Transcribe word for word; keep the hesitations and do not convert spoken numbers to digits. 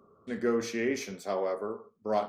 Negotiations, however, brought